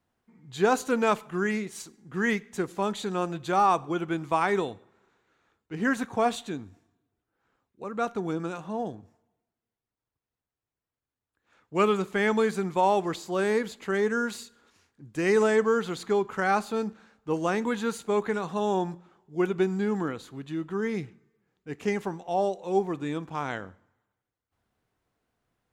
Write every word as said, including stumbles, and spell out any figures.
Just enough Greece, Greek to function on the job would have been vital. But here's a question. What about the women at home? Whether the families involved were slaves, traders, day laborers, or skilled craftsmen, the languages spoken at home would have been numerous. Would you agree? They came from all over the empire.